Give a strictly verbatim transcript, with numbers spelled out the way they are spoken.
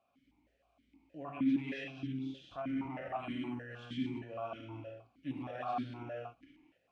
Organizations use private money to invest in